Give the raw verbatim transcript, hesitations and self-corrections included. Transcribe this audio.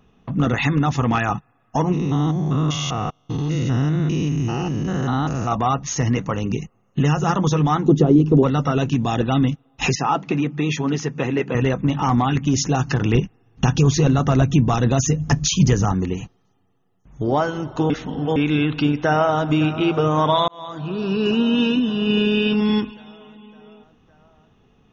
अपना रहम ना फरमाया और आबाद सहने पड़ेंगे। लिहाजा हर मुसलमान को चाहिए कि वो अल्लाह ताला की बारगाह में हिसाब के लिए पेश होने से पहले पहले अपने आमाल की इस्लाह कर ले, ताकि उसे अल्लाह ताला की बारगाह से अच्छी जज़ा मिले।